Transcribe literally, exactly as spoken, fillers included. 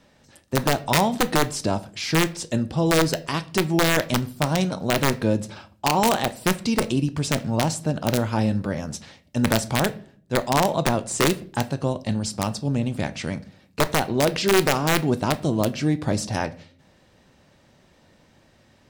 They've got all the good stuff, shirts and polos, activewear, and fine leather goods, all at fifty to eighty percent less than other high-end brands. And the best part? They're all about safe, ethical, and responsible manufacturing. Get that luxury vibe without the luxury price tag.